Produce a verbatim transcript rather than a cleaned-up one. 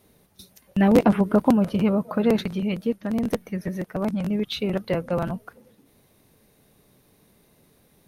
nawe avuga ko mu gihe bakoresha igihe gito n'inzitizi zikaba nke n'ibiciro byagabanuka